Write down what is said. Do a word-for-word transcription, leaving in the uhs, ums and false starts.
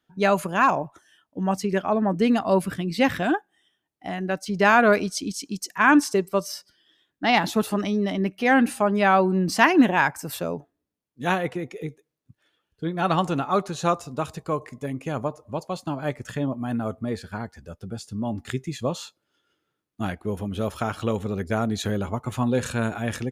jouw verhaal. Omdat hij er allemaal dingen over ging zeggen. En dat hij daardoor iets, iets, iets aanstipt wat, nou ja, een soort van in, in de kern van jouw zijn raakt of zo. Ja, ik, ik, ik, toen ik na de hand in de auto zat, dacht ik ook, ik denk, ja, wat, wat was nou eigenlijk hetgeen wat mij nou het meest raakte? Dat de beste man kritisch was. Nou, ik wil van mezelf graag geloven dat ik daar niet zo heel erg wakker van lig uh, eigenlijk.